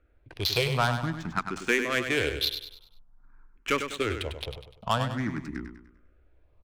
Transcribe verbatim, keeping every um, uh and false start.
The same language and have the same ideas. Just so, Doctor. I agree with you.